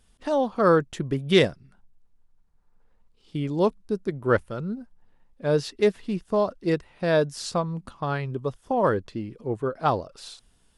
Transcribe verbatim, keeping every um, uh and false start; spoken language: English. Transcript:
Tell her to begin." He looked at the griffin as if he thought it had some kind of authority over Alice.